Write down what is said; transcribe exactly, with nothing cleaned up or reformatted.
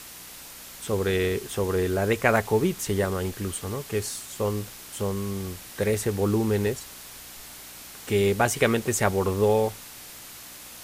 sobre, sobre la década COVID, se llama incluso, ¿no? Que es, son, son trece volúmenes que básicamente se abordó